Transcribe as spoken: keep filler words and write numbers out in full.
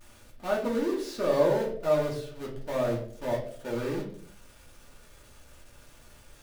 I believe so, Alice replied thoughtfully.